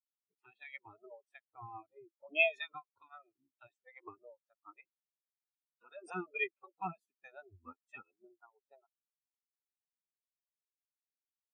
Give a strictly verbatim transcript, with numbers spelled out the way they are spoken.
다시 되게 많은 옷 색깔이 본인이 생각한 다시 되게 많은 옷 색깔이 다른 사람들이 평가했을 때는 맞지 않는다고 생각합니다.